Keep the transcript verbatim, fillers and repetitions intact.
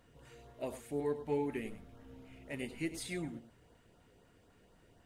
of foreboding, and it hits you